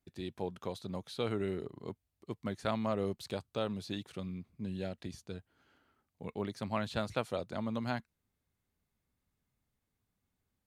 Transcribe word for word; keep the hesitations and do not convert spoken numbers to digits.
i podcasten också, hur du upp, uppmärksammar och uppskattar musik från nya artister och, och liksom har en känsla för att ja, men de här